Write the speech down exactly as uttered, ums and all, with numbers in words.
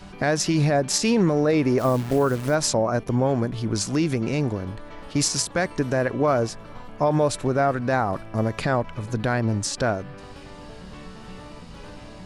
As he had seen Milady on board a vessel at the moment he was leaving England, he suspected that it was, almost without a doubt, on account of the diamond stud.